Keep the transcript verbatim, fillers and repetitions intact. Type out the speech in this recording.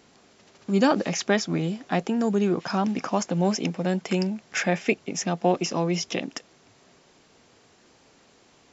without the expressway I think nobody will come because the most important thing traffic in Singapore is always jammed